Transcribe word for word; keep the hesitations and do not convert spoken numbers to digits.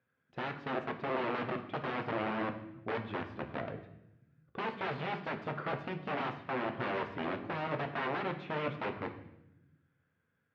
Taxes until two thousand nine were justified. Posters used it to critique U S foreign policy and claimed that they let it change their